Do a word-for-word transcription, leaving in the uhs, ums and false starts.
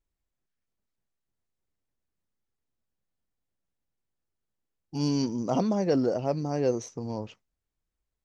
امم اهم حاجه اهم حاجه الاستمرار.